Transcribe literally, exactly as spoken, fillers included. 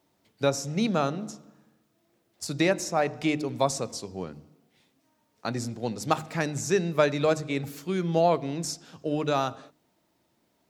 dass niemand zu der Zeit geht, um Wasser zu holen an diesen Brunnen. Das macht keinen Sinn, weil die Leute gehen früh morgens oder